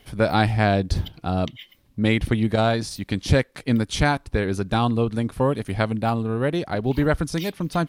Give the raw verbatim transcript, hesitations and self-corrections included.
that I had uh, made for you guys. You can check in the chat. There is a download link for it. If you haven't downloaded already, I will be referencing it from time